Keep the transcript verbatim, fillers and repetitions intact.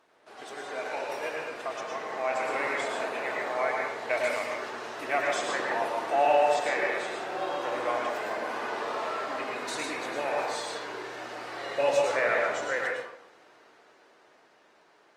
You have to scrape off all scales that are on the front. You can see these walls also have scrapers.